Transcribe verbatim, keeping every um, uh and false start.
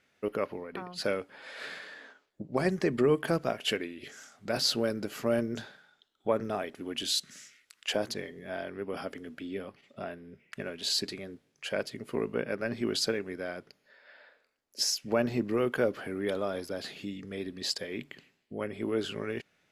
broke up already. Oh. So when they broke up, actually, that's when the friend, one night we were just chatting and we were having a beer and, you know, just sitting and chatting for a bit. And then he was telling me that when he broke up, he realized that he made a mistake when he was in a relationship.